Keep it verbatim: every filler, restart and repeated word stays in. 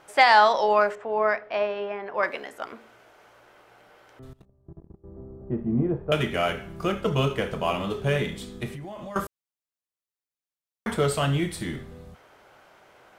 cell or for a, an organism. If you need a study guide, click the book at the bottom of the page. If you want more, subscribe to us on YouTube.